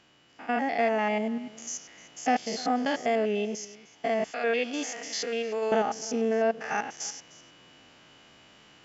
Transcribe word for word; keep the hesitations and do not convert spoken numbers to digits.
Other airlines, such as Qantas Airways, have already successfully rolled out similar cards.